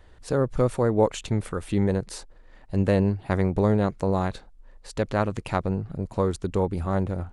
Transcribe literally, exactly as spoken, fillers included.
Sarah Purfoy watched him for a few minutes, and then, having blown out the light, stepped out of the cabin and closed the door behind her.